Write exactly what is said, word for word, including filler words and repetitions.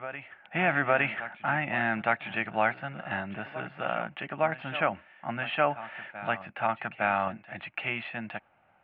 Everybody. Hey everybody, I am Doctor Jacob Larson, and this is uh, Jacob Larson Show. On this show, I'd like to talk about education, technology.